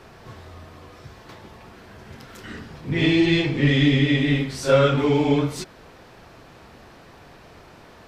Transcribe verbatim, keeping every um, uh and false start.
Nimic să nu-ți